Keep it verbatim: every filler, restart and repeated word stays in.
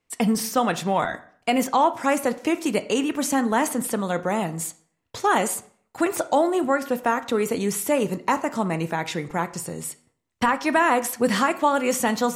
and so much more. And is all priced at fifty to eighty percent less than similar brands. Plus, Quince only works with factories that use safe and ethical manufacturing practices. Pack your bags with high-quality essentials